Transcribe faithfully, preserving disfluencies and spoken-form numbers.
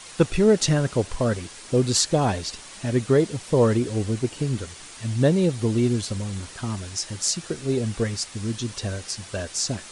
The Puritanical party, though disguised, had a great authority over the kingdom, and many of the leaders among the Commons had secretly embraced the rigid tenets of that sect.